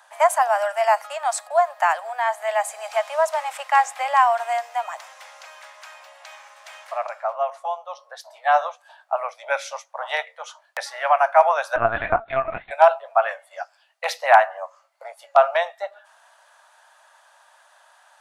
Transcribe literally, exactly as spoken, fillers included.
Salvador de Lací nos cuenta algunas de las iniciativas benéficas de la Orden de Madrid. Para recaudar los fondos destinados a los diversos proyectos que se llevan a cabo desde la Delegación Regional en Valencia. Este año, principalmente,